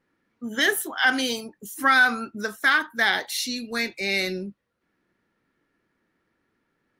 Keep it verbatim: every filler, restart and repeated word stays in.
this, I mean, from the fact that she went in